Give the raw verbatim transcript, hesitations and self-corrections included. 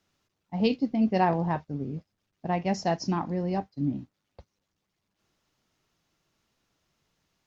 I hate to think that I will have to leave, but I guess that's not really up to me.